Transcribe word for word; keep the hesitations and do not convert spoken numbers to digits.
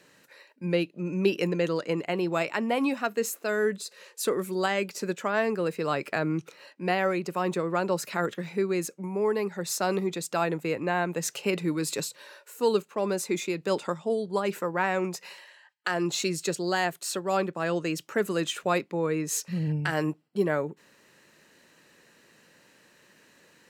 make meet in the middle in any way. And then you have this third sort of leg to the triangle, if you like. Um, Mary, Divine Joy Randolph's character, who is mourning her son who just died in Vietnam, this kid who was just full of promise, who she had built her whole life around. And she's just left surrounded by all these privileged white boys mm. and, you know,